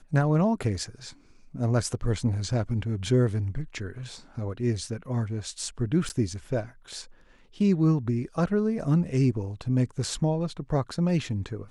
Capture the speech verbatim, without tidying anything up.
Now, in all cases, unless the person has happened to observe in pictures how it is that artists produce these effects, he will be utterly unable to make the smallest approximation to it.